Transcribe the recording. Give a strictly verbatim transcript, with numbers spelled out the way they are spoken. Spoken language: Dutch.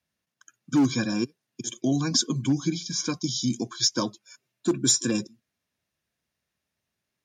Bulgarije heeft onlangs een doelgerichte strategie opgesteld ter bestrijding.